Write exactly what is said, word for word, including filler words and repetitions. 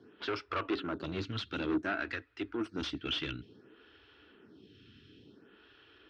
els seus propis mecanismes per evitar aquest tipus de situacions.